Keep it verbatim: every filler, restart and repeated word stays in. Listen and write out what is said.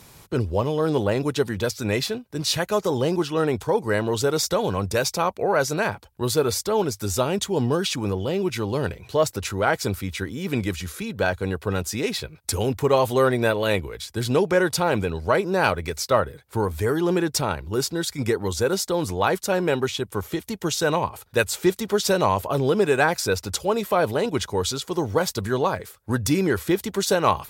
And want to learn the language of your destination? Then check out the language learning program Rosetta Stone on desktop or as an app. Rosetta Stone is designed to immerse you in the language you're learning. Plus, the True Accent feature even gives you feedback on your pronunciation. Don't put off learning that language. There's no better time than right now to get started. For a very limited time, listeners can get Rosetta Stone's lifetime membership for fifty percent off. That's fifty percent off unlimited access to twenty-five language courses for the rest of your life. Redeem your fifty percent off